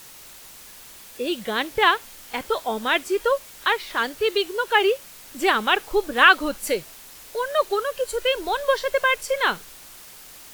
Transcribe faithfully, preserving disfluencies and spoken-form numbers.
এই গানটা এত অমার্জিত আর শান্তি বিঘ্নকারী যে আমার খুব রাগ হচ্ছে। অন্য কোনো কিছুতেই মন বসাতে পারছি না।